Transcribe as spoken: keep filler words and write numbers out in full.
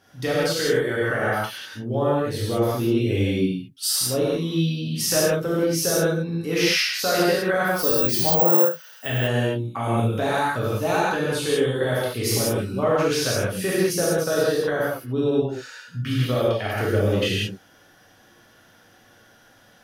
demonstrator aircraft. One is roughly a slightly seven thirty-seven-ish size aircraft, slightly smaller. And then on the back of that demonstrator aircraft, a slightly larger seven fifty-seven size aircraft will be developed after validation.